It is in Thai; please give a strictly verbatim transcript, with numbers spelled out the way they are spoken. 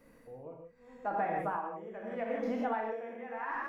โอ้จะแต่งสาวนี้แต่พี่ยังไม่คิดอะไรเลยเนี่ยนะ